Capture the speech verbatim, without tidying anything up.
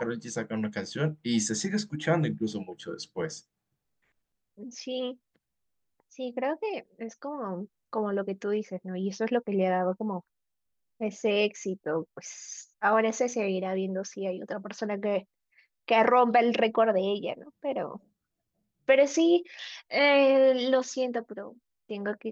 Karol G saca una canción y se sigue escuchando incluso mucho después. Sí, sí, creo que es como, como lo que tú dices, ¿no? Y eso es lo que le ha dado como ese éxito. Pues ahora se seguirá viendo si hay otra persona que, que rompa el récord de ella, ¿no? Pero, pero sí, eh, lo siento, pero tengo que